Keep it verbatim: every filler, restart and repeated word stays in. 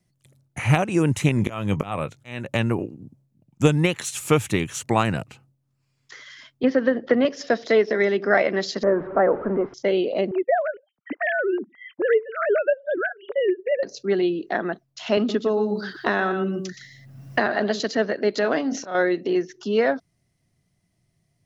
How do you intend going about it? And and the Next fifty, explain it. Yeah, so the, the Next fifty is a really great initiative by Auckland F C and New Zealand. It's really um, a tangible um, uh, initiative that they're doing. So there's gear